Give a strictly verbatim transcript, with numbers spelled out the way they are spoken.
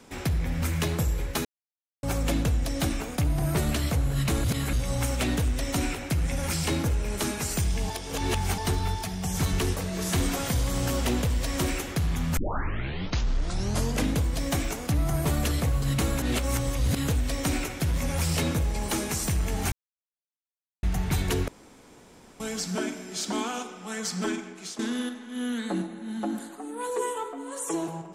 Always make you smile, always make you smile.